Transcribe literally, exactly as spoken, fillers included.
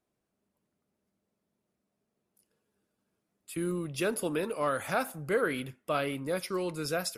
Two gentlemen are half buried by natural disaster.